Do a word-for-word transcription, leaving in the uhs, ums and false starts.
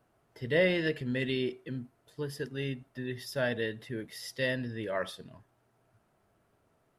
Today the committee implicitly decided to extend the arsenal.